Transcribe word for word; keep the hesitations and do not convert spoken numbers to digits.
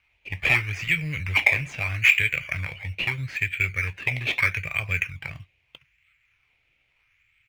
Die Priorisierung durch Kennzahlen stellt auch eine Orientierungshilfe bei der Dringlichkeit der Bearbeitung dar.